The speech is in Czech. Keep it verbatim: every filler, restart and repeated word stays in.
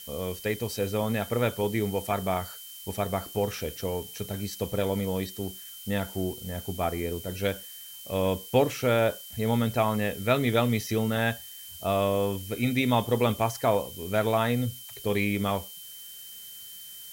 v tejto sezóne a prvé pódium vo farbách, vo farbách Porsche, čo, čo takisto prelomilo istú nejakú, nejakú bariéru. Takže uh, Porsche je momentálne veľmi, veľmi silné. Uh, v Indii mal problém Pascal Wehrlein, ktorý mal